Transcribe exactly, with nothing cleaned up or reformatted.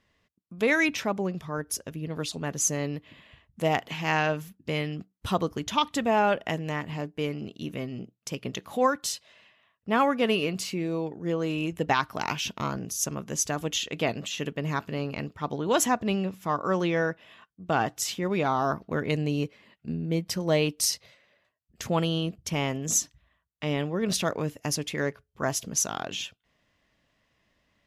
very troubling parts of universal medicine that have been publicly talked about and that have been even taken to court. Now we're getting into really the backlash on some of this stuff, which again should have been happening and probably was happening far earlier. But here we are. We're in the mid to late twenty tens, and we're going to start with esoteric breast massage.